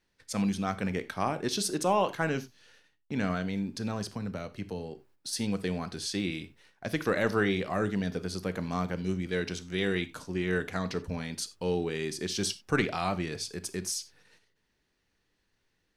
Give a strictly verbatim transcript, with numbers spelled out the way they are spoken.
someone who's not going to get caught. It's just, it's all kind of, you know, I mean, Denelli's point about people seeing what they want to see. I think for every argument that this is like a manga movie, there are just very clear counterpoints always. It's just pretty obvious. It's, it's,